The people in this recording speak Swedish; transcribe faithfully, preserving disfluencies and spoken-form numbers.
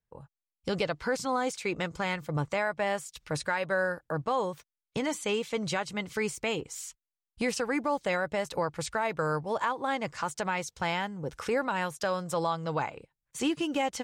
You'll get a personalized treatment plan from a therapist, prescriber, or both in a safe and judgment-free space. Your Cerebral therapist or prescriber will outline a customized plan with clear milestones along the way, so you can get to